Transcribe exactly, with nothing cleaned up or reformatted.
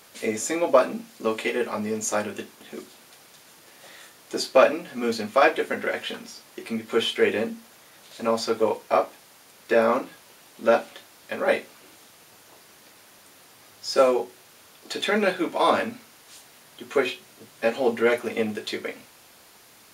a single button located on the inside of the hoop. This button moves in five different directions. It can be pushed straight in and also go up, down, left, and right. So to turn the hoop on, you push and hold directly into the tubing.